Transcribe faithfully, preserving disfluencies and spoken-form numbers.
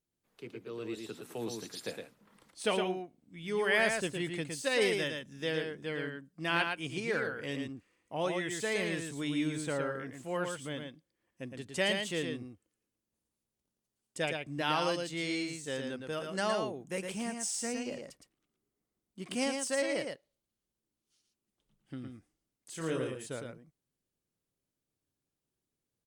capabilities to the fullest extent. So, so you were asked if you could say that they're, they're not here, and all you're saying is we use our enforcement and detention technologies and ability. No, they can't say it. You can't say it. Hmm. It's really upsetting.